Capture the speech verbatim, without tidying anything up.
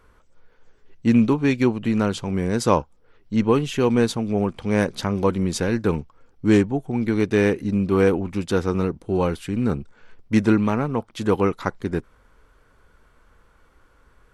인도 외교부도 이날 성명에서 이번 시험의 성공을 통해 장거리 미사일 등 외부 공격에 대해 인도의 우주자산을 보호할 수 있는 믿을 만한 억지력을 갖게 됐다.